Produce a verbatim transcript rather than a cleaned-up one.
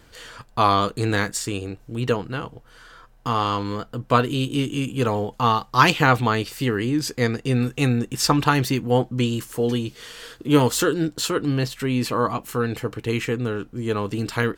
uh, in that scene. We don't know. Um, but, you know, uh, I have my theories, and in, in, sometimes it won't be fully, you know, certain, certain mysteries are up for interpretation. They're, you know, the entire,